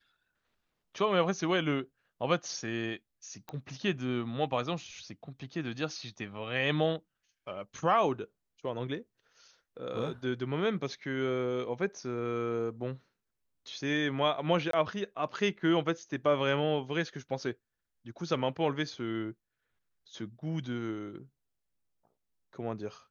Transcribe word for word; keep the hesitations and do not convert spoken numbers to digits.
Tu vois, mais après, c'est ouais, le, en fait, c'est, c'est compliqué de, moi, par exemple, c'est compliqué de dire si j'étais vraiment, euh, proud, tu vois, en anglais, Ouais. euh, de, de moi-même parce que, euh, en fait, euh, bon, tu sais, moi, moi, j'ai appris après que, en fait, c'était pas vraiment vrai ce que je pensais. Du coup, ça m'a un peu enlevé ce, ce goût de, comment dire?